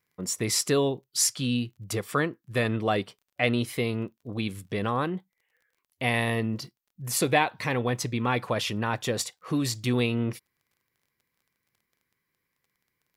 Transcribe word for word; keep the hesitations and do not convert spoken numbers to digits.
They still ski different than like anything we've been on. And so that kind of went to be my question, not just who's doing